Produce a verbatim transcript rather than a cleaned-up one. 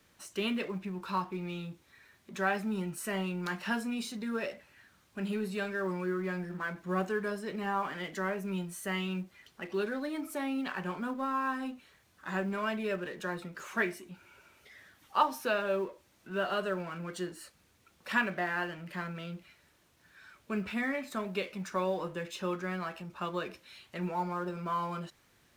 stand it when people copy me. It drives me insane. My cousin used to do it when he was younger, when we were younger. My brother does it now, and it drives me insane. Like, literally insane. I don't know why. I have no idea, but it drives me crazy. Also, the other one, which is kind of bad and kind of mean, when parents don't get control of their children, like in public, in Walmart or the mall, and